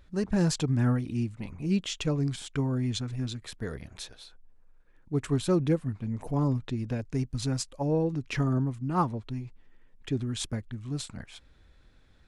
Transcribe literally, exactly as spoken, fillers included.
They passed a merry evening, each telling stories of his experiences, which were so different in quality that they possessed all the charm of novelty to the respective listeners.